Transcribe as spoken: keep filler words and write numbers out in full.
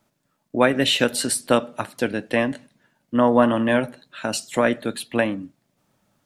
Why the shots stop after the tenth, no one on Earth has tried to explain.